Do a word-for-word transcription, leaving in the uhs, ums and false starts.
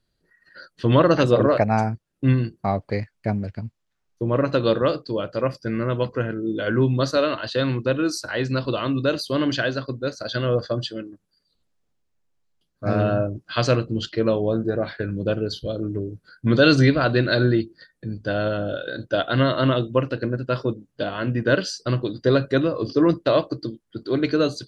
في مرة بقول لك تجرأت. انا. امم اه اوكي، كمل كمل. في مرة تجرأت واعترفت إن أنا بكره العلوم مثلا عشان المدرس عايز ناخد عنده درس وأنا مش عايز آخد درس عشان أنا ما بفهمش منه. ايوه. فحصلت مشكلة ووالدي راح للمدرس وقال له، المدرس جه بعدين قال لي: انت انت انا انا اجبرتك ان انت تاخد عندي درس؟ انا قلت لك كده؟ قلت له: انت اه كنت بتقول لي كده بس